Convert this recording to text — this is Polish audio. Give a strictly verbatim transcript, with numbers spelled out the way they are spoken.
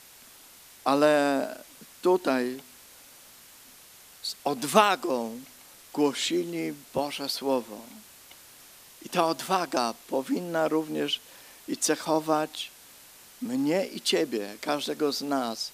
ale tutaj z odwagą głosili Boże Słowo. I ta odwaga powinna również i cechować mnie i Ciebie, każdego z nas,